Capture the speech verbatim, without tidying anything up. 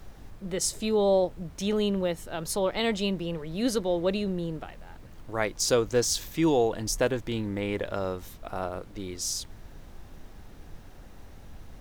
this fuel dealing with um, solar energy and being reusable. What do you mean by that? Right. So this fuel, instead of being made of uh, these